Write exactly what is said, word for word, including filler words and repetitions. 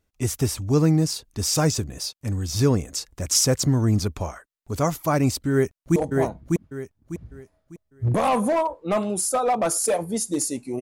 It's this willingness, decisiveness, and resilience that sets Marines apart. With our fighting spirit, we hear it, we hear it, we hear it, we hear it. Bravo, dans Moussala, ba service de sécurité.